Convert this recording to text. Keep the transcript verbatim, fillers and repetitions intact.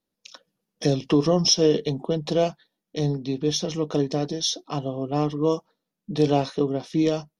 El turrón se encuentra en diversas localidades a lo largo de la geografía